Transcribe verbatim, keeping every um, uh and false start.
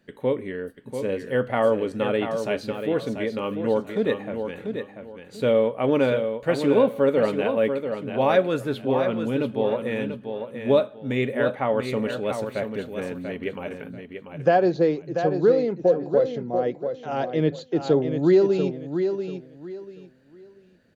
A quote here, it says, air power was not a decisive force in Vietnam, nor could it have been. So I want to press you a little further on that. Like, why was this war unwinnable, and what made air power so much less effective than maybe it might have been? That is a, it's a really important question, Mike, uh, and it's it's a really, really,